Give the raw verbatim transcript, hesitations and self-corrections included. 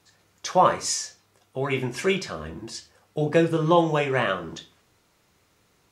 twice, or even three times, or go the long way round.